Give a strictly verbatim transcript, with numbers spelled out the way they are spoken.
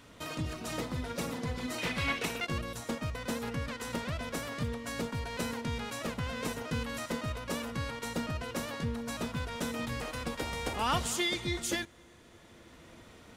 Akşi geçer